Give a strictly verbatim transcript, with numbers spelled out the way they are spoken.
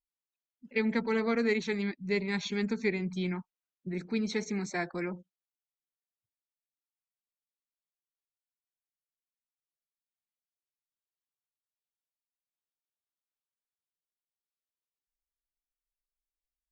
È un capolavoro del, riscegli- del Rinascimento fiorentino, del quindicesimo secolo.